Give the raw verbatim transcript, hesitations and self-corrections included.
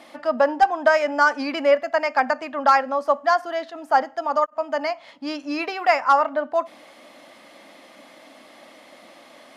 ബന്ധമുണ്ട് എന്ന് E D നേരത്തെ തന്നെ കണ്ടെത്തിയിട്ടുണ്ടായിരുന്നു. സ്വപ്ന സുരേഷും സരിത്തും അതോടൊപ്പം തന്നെ ഈ ഇ ഡിയുടെ അവർ റിപ്പോർട്ട്